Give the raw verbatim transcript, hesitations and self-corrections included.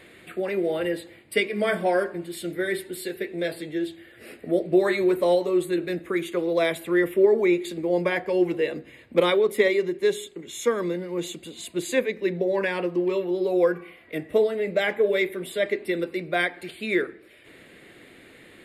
twenty-one has taken my heart into some very specific messages. I won't bore you with all those that have been preached over the last three or four weeks and going back over them. But I will tell you that this sermon was specifically born out of the will of the Lord and pulling me back away from Second Timothy back to here.